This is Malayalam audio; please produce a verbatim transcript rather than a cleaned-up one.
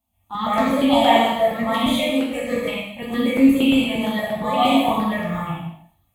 ആധുനിക കാലത്ത് മനുഷ്യ വ്യക്തിത്വത്തെ പ്രതിനിധീകരിക്കുന്നത് മൊബൈൽ ഫോണുകളുമാണ്.